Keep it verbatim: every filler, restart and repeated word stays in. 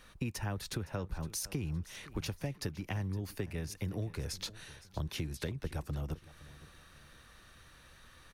Eat Out to Help Out scheme, which affected the annual figures in August. On Tuesday, the governor of the